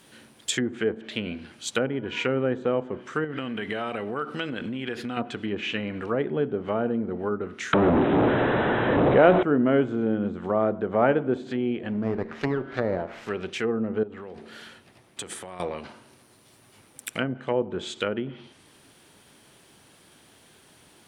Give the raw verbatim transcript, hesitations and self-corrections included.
two fifteen, study to show thyself approved unto God, a workman that needeth not to be ashamed, rightly dividing the word of truth. God, through Moses and his rod, divided the sea and made a clear path for the children of Israel to follow. I am called to study